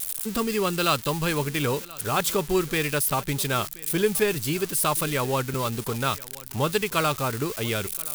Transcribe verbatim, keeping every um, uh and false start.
పంతొమ్మిది వందల తొంభై ఒకటిలో రాజ్ కపూర్ పేరిట స్థాపించిన ఫిల్మ్ఫేర్ జీవిత సాఫల్య అవార్డును అందుకున్న మొదటి కళాకారుడు అయ్యారు.